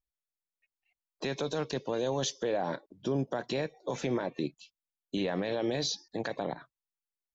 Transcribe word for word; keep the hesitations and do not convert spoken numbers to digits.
Té tot el que podeu esperar d'un paquet ofimàtic, i a més a més en català.